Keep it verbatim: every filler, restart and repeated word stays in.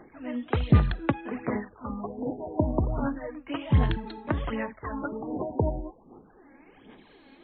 Mentira, mentira, mentira, mentira.